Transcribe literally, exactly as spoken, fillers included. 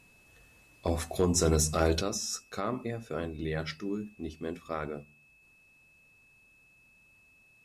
Aufgrund seines Alters kam er für einen Lehrstuhl nicht mehr in Frage.